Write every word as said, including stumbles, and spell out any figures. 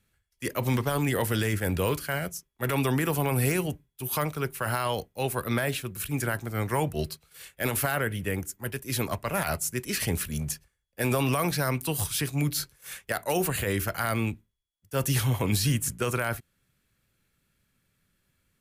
die op een bepaalde manier over leven en dood gaat, maar dan door middel van een heel toegankelijk verhaal over een meisje wat bevriend raakt met een robot. En een vader die denkt, maar dit is een apparaat, dit is geen vriend. En dan langzaam toch zich moet ja, overgeven aan dat hij gewoon ziet dat Ravi